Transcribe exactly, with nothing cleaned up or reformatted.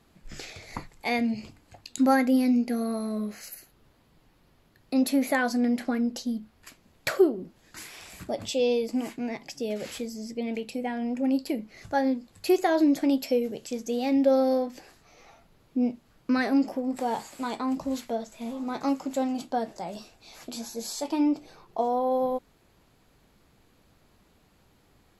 Um, by the end of, in two thousand twenty-two, which is not next year, which is, is going to be two thousand twenty-two. By two thousand twenty-two, which is the end of my uncle birth, my uncle's birthday, my uncle Johnny's birthday, which is the second of